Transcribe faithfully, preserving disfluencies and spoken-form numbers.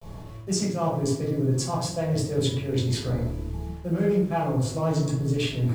This example is fitted with a tough stainless steel security screen. The moving panel slides into position